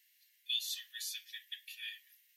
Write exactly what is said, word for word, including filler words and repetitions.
Also recently became